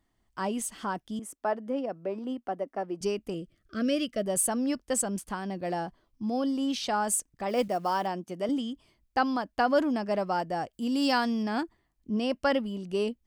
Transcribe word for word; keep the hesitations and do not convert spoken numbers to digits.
ice ಹಾಕಿ ಸ್ಪರ್ಧೆಯ ಬೆಳ್ಳಿ ಪದಕ ವಿಜೇತೆ ಅಮೆರಿಕದ ಸಂಯುಕ್ತ ಸಂಸ್ಥಾನಗಳ ಮೋಲ್ಲಿ ಶಾಸ್ ಕಳೆದ ವಾರಾಂತ್ಯದಲ್ಲಿ ತಮ್ಮ ತವರು ನಗರವಾದ ಇಲಿನಾಯ್‌ನ ನೇಪರ್ವಿಲ್‌ಗೆ